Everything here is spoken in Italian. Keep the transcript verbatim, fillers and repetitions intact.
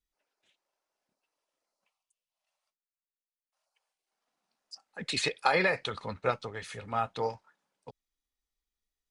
Ti sei- hai letto il contratto che hai firmato